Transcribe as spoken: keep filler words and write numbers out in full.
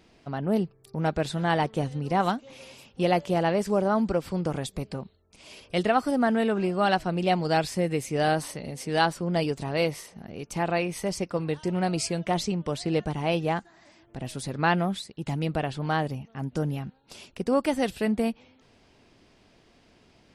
a Manuel, una persona a la que admiraba y a la que a la vez guardaba un profundo respeto. El trabajo de Manuel obligó a la familia a mudarse de ciudad en ciudad una y otra vez. Echar raíces se convirtió en una misión casi imposible para ella, para sus hermanos y también para su madre, Antonia, que tuvo que hacer frente